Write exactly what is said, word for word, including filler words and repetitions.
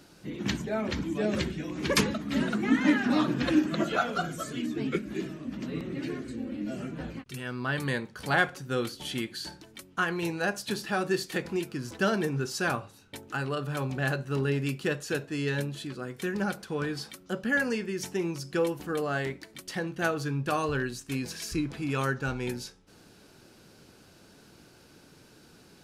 Let's go. Let's go. Damn, my man clapped those cheeks. I mean, that's just how this technique is done in the South. I love how mad the lady gets at the end. She's like, they're not toys. Apparently these things go for like ten thousand dollars, these C P R dummies.